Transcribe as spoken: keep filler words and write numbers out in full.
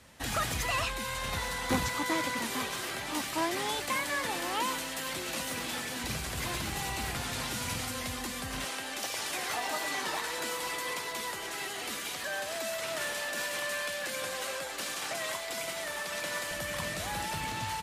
こっちで持ちこたえてください。ここにいたのね。